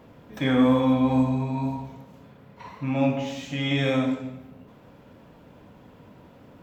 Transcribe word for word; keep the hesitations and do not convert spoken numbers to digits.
त्यो मोक्ष